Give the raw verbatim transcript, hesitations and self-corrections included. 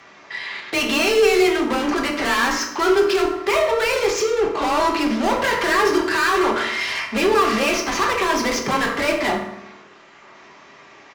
Peguei ele no banco de trás, quando que eu pego ele assim no colo, que vou pra trás do carro, veio uma vespa, sabe aquelas vesponas preta?